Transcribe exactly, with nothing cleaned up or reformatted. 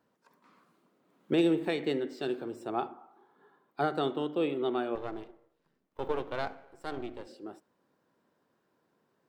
恵み深い天の父なる神様、あなたの尊いお名前をあがめ、心から賛美いたします。